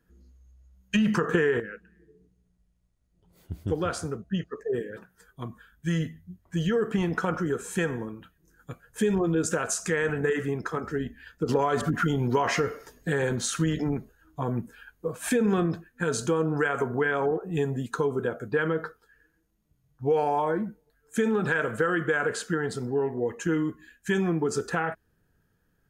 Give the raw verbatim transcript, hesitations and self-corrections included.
Be prepared. The lesson of be prepared. Um, the, the European country of Finland. Uh, Finland is that Scandinavian country that lies between Russia and Sweden. Um, uh, Finland has done rather well in the COVID epidemic. Why? Finland had a very bad experience in World War Two. Finland was attacked